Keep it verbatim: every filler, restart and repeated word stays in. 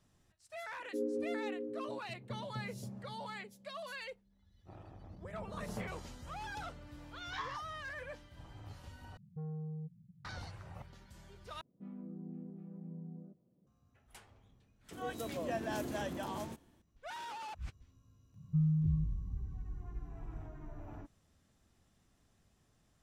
Stare at it! Stare at it! Go away! Go away! Go away! Go away! We don't like you! Ah! Ah! Hangi gecelerden ya?